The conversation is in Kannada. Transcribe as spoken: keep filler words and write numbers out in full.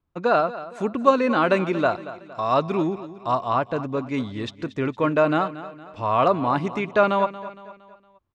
ಮಗ ಫುಟ್ಬಾಲ್ ಏನ್ ಆಡಂಗಿಲ್ಲ, ಆದ್ರೂ ಆ ಆಟದ ಬಗ್ಗೆ ಎಷ್ಟು ತಿಳ್ಕೊಂಡಾನ, ಭಾಳ ಮಾಹಿತಿ ಇಟ್ಟಾನವ.